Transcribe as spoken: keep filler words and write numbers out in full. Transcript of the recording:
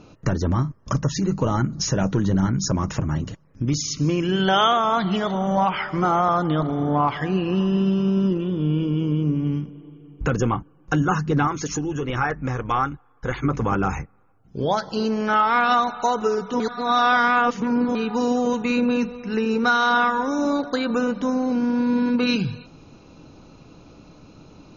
तर्जमा और तफसीर कुरान सिरातुल जनान समात फरमाएंगे। बिस्मिल्लाहिर्रहमानिर्रहीम। तर्जमा, अल्लाह के नाम से शुरू जो निहायत मेहरबान रहमत वाला है। वइन आक़बतुम फ़अक़िबू बिमिस्लि मा उक़िबतुम बिहि।